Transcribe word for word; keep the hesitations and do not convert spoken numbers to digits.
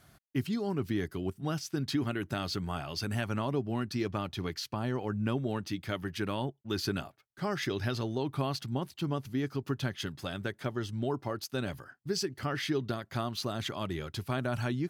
If you own a vehicle with less than two hundred thousand miles and have an auto warranty about to expire or no warranty coverage at all, listen up. CarShield has a low-cost month-to-month vehicle protection plan that covers more parts than ever. Visit carshield dot com slash audio to find out how you